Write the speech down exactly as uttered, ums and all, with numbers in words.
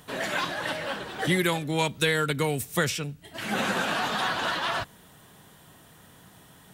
You don't go up there to go fishing.